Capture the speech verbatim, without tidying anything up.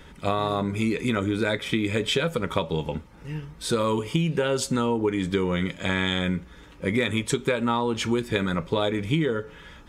Um, he, you know, he was actually head chef in a couple of them. Yeah. So he does know what he's doing, and again, he took that knowledge with him and applied it here.